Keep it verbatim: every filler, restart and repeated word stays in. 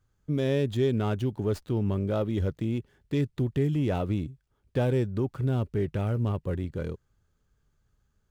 મેં જે નાજુક વસ્તુ મંગાવી હતી તે તૂટેલી આવી ત્યારે દુઃખના પેટાળમાં પડી ગયો.